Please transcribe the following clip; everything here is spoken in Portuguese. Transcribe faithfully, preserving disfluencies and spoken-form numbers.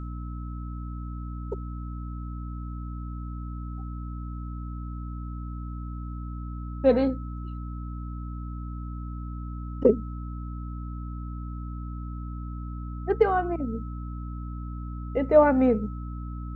Peraí. Eu tenho um amigo. Eu tenho um amigo.